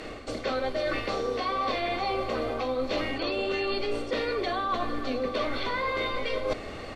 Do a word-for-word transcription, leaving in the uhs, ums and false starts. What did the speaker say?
One of them things, all you need is to know you don't have it.